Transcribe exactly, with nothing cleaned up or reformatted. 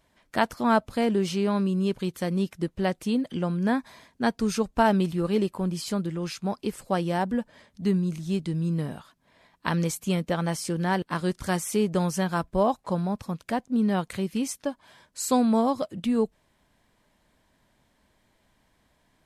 Quatre ans après, le géant minier britannique de platine, l'homme nain, n'a toujours pas amélioré les conditions de logement effroyables de milliers de mineurs. Amnesty International a retracé dans un rapport comment trente-quatre mineurs grévistes sont morts dus au